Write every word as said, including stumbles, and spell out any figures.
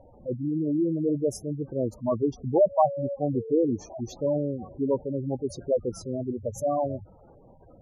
é diminuir o número de acidentes de trânsito, uma vez que boa parte dos condutores estão pilotando as motocicletas sem habilitação,